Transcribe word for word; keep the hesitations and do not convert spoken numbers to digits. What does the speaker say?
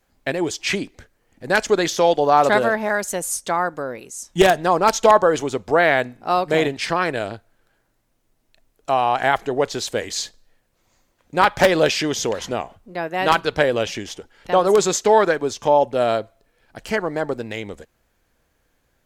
and it was cheap. And that's where they sold a lot Trevor of the... Trevor Harris says Starburys. Yeah, no, not Starburys was a brand okay. made in China uh, after what's-his-face. Not Payless Shoe Source, no. No, that... Not the Payless Shoe Store. No, was... there was a store that was called... Uh, I can't remember the name of it.